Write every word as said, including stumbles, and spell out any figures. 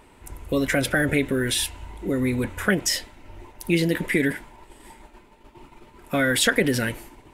Well, the transparent paper is where we would print, using the computer, our circuit design.